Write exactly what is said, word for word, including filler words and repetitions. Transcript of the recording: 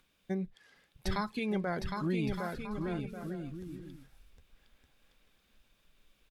And talking about talking grief, about grief, grief.